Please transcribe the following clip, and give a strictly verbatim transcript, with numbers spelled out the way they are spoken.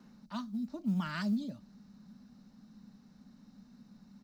อ้าวมึงพูดหมาอย่างนี้เหรอ